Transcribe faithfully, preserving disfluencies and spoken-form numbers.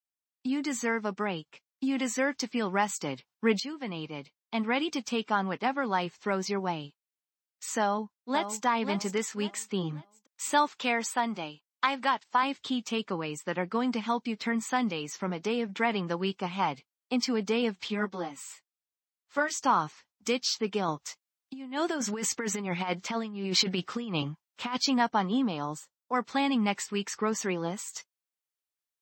You deserve a break. You deserve to feel rested, rejuvenated, and ready to take on whatever life throws your way. So, let's dive into this week's theme. Self-Care Sunday. I've got five key takeaways that are going to help you turn Sundays from a day of dreading the week ahead into a day of pure bliss. First off, ditch the guilt. You know those whispers in your head telling you you should be cleaning, catching up on emails, or planning next week's grocery list?